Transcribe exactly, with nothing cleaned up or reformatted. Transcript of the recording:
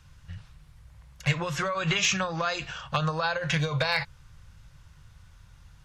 It will throw additional light on the ladder to go back